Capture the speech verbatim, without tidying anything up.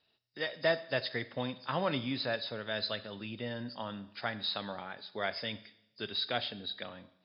That, that that's a great point. I want to use that sort of as like a lead in on trying to summarize where I think the discussion is going.